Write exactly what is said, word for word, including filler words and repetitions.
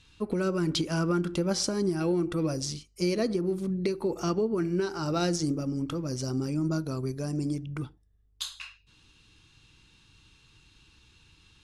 okulaba nti abantu tebasaanyaawo ntobazi era gye buvuddeko abo bonna abaazimba mu ntobazi amayumba gaabwe gaamenyeddwa.